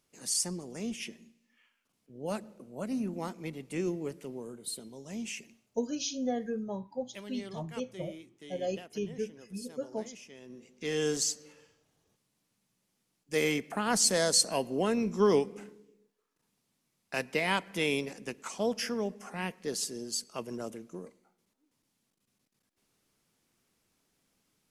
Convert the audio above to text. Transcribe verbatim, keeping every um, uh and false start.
Assimilation. What, what do you want me to do with the word assimilation? Originellement construite en béton, elle a été depuis reconstruite. Is the process of one group adapting the cultural practices of another group.